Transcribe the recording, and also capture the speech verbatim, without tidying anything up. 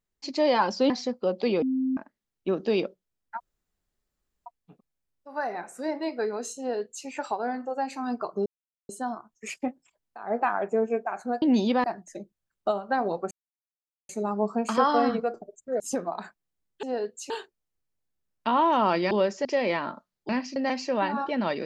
是这样，所以是和队友有队友。对呀，所以那个游戏其实好多人都在上面搞对象，就是打着打着就是打出了你一般感情。呃，但是我不是啦，我很适合一个同事去玩。是、啊，哦，原来我是这样，我现在是玩电脑游戏。